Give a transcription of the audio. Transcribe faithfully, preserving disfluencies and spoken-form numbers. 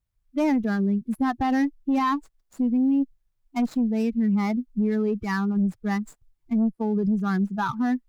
"There, darling, is that better?" he asked, soothingly, as she laid her head wearily down on his breast, and he folded his arms about her.